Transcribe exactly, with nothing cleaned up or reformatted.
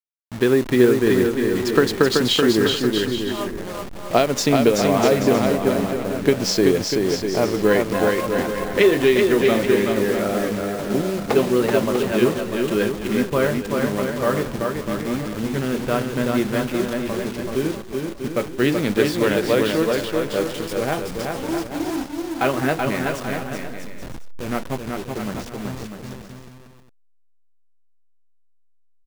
Billy P O V. It's first person shooter. I haven't seen Billy. How you doing? How you doing? Good to see you. Have a great, great, great. Hey there, J D. Don't really have much to do to the T V player. Target, target, target. You're gonna document the adventure. Food. Fuck freezing and just wearing leg shorts. That's just what happens. I don't have pants. They're not comfortable.